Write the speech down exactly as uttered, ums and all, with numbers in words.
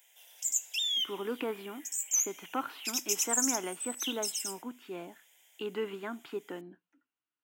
Pour l'occasion, cette portion est fermée à la circulation routière et devient piétonne.